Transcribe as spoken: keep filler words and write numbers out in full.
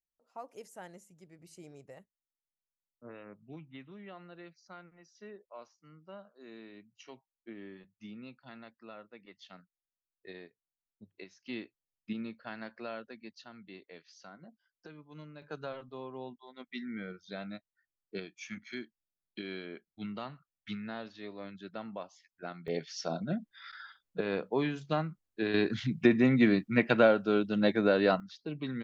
Halk efsanesi gibi bir şey miydi? Ee, bu Yedi Uyanlar efsanesi aslında e, çok e, dini kaynaklarda geçen e, eski dini kaynaklarda geçen bir efsane. Tabii bunun ne kadar doğru olduğunu bilmiyoruz. Yani e, çünkü e, bundan binlerce yıl önceden bahsedilen bir efsane. E, o yüzden e, dediğim gibi ne kadar doğrudur ne kadar yanlıştır bilmiyorum.